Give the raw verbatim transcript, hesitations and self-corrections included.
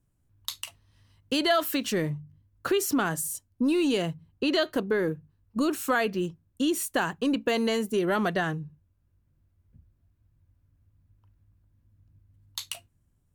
Eid al-Fitr, Christmas, New Year, Eid al-Kabir, Good Friday, Easter, Independence Day, Ramadan.